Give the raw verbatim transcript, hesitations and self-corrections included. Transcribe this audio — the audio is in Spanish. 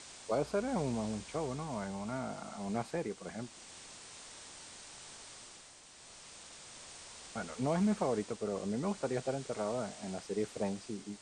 Puede ser en un, un show, ¿no? En una, una serie, por ejemplo. Bueno, no es mi favorito, pero a mí me gustaría estar enterrado en, en la serie Friends y, y